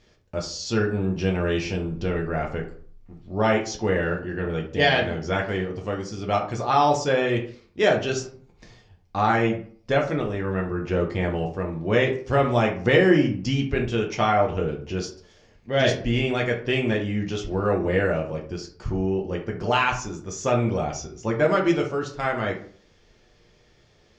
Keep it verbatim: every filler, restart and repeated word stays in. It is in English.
a certain generation demographic right square, you're going to be like, damn, yeah. I know exactly what the fuck this is about. Because I'll say, yeah, just, I definitely remember Joe Camel from way, from like very deep into childhood, just, right. just being like a thing that you just were aware of, like this cool, like the glasses, the sunglasses. Like that might be the first time I